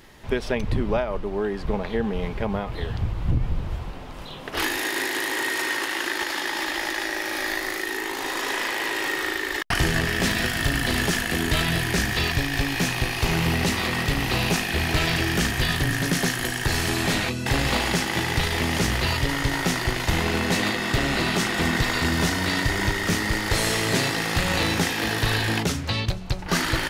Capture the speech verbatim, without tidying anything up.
This ain't too loud to where he's gonna hear me and come out here.